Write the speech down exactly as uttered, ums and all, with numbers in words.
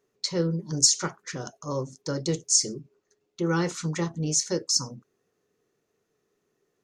tone and structure of doitotsu, derived from Japanese folk song.